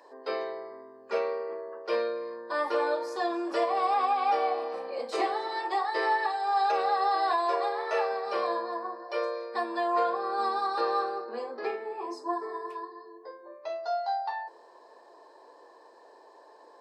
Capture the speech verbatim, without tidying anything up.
I hope someday you join us, and the world will be as one.